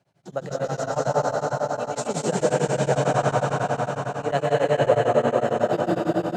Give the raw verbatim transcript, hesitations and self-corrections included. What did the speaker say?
sebagai ini sudah